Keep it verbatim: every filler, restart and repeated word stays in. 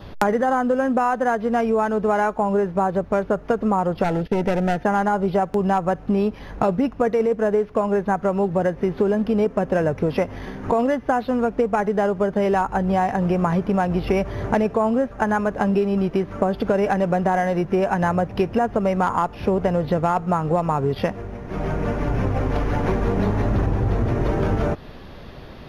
પાટીદાર આંદોલન બાદ રાજ્યના યુવાનો દ્વારા કોંગ્રેસ ભાજપ પર સતત મારો ચાલુ છે, ત્યારે મહેસાણાના વિજાપુરના વતની અભિક પટેલે પ્રદેશ કોંગ્રેસના પ્રમુખ ભરતસિંહ સોલંકીને પત્ર લખ્યો છે. કોંગ્રેસ શાસન વખતે પાટીદારો પર થયેલા અન્યાય અંગે માહિતી માંગી છે અને કોંગ્રેસ અનામત અંગેની નીતિ સ્પષ્ટ કરે અને બંધારણીય રીતે અનામત કેટલા સમયમાં આપશો તેનો જવાબ માંગવામાં આવ્યો છે.